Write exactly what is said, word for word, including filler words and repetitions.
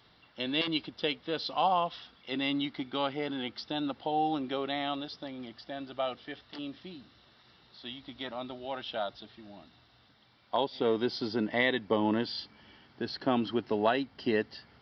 and then you could take this off, and then you could go ahead and extend the pole and go down. This thing extends about fifteen feet, so you could get underwater shots if you want. Also, this is an added bonus. This comes with the light kit,